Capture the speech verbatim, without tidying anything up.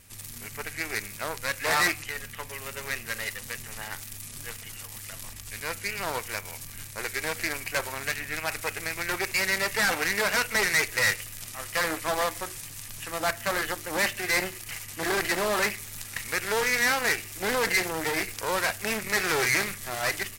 We put a few in. No, that level. The trouble with the wind, then it's better than they're feeling over clever. They're feeling over clever. Well, if you're not feeling clever, unless you didn't want to put them in, we'll look at the in it there. Will you help me tonight, lads? I'll tell you, Paul, I'll put some of that fellas up the western end. Midlothian, all right. Midlothian, all right? Midlothian, all right. Oh, that means Midlothian. All right, just